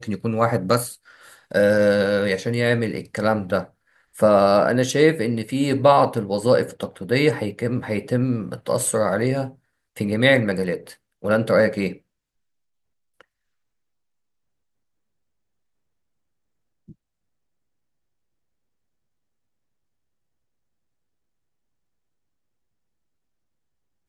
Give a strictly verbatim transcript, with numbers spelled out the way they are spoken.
يكون واحد بس آه، عشان يعمل الكلام ده. فأنا شايف إن في بعض الوظائف التقليدية هيتم هيتم التأثر عليها في جميع المجالات. ولا أنت رأيك إيه؟